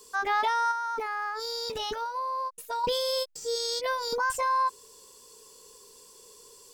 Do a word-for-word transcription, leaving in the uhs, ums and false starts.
上がらないでこそび広場所